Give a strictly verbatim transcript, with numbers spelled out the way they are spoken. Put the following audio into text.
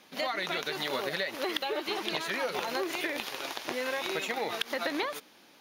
Пар идет от него, ты глянь. Не, серьезно? Почему? Это мясо?